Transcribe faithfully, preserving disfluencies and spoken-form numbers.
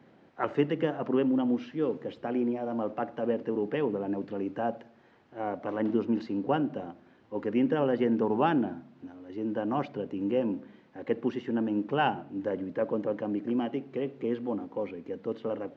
el fet que aprovem una moció que està alineada amb el Pacte Verd Europeu de la neutralitat per l'any dos mil cinquanta o que dintre de l'agenda urbana, de l'agenda nostra, tinguem aquest posicionament clar de lluitar contra el canvi climàtic, crec que és bona cosa i que a tots la